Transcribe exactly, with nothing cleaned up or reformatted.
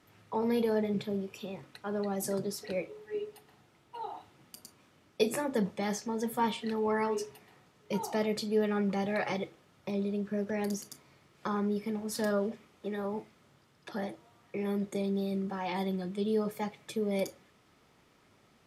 Only do it until you can't. Otherwise, it'll disappear. It's not the best muzzle flash in the world. It's better to do it on better ed editing programs. Um, you can also, you know, put your own thing in by adding a video effect to it.